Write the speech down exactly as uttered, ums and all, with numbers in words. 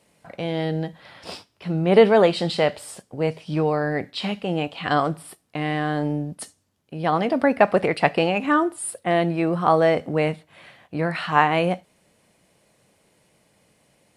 in committed relationships with your checking accounts, and y'all need to break up with your checking accounts and you haul it with your high